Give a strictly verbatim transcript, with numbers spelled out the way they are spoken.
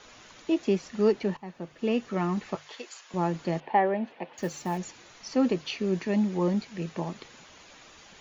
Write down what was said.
It is good to have a playground for kids while their parents exercise so the children won't be bored.